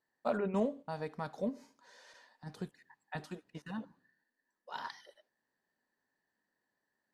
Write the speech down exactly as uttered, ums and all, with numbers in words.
Pas le nom avec Macron, un truc, un truc bizarre.